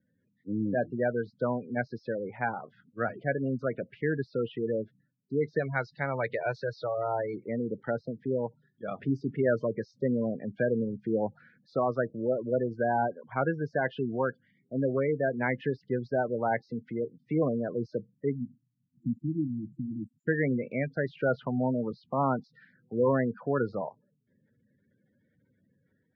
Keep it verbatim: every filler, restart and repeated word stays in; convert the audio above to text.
mm. that the others don't necessarily have. Right. Ketamine's like a pure dissociative. D X M has kind of like a S S R I antidepressant feel. Yeah. P C P has like a stimulant amphetamine feel. So I was like, what what is that? How does this actually work? And the way that nitrous gives that relaxing feel, feeling, at least a big computer is triggering the anti-stress hormonal response, lowering cortisol.